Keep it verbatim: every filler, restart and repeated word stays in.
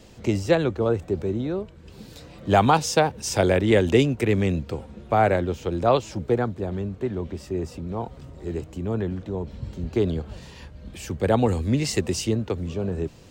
que ya en lo que va de este periodo, la masa salarial de incremento para los soldados supera ampliamente lo que se designó, eh, destinó en el último quinquenio. Superamos los mil setecientos millones de